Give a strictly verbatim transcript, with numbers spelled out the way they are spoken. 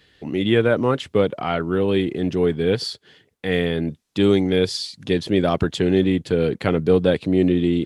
media that much, but I really enjoy this, and doing this gives me the opportunity to kind of build that community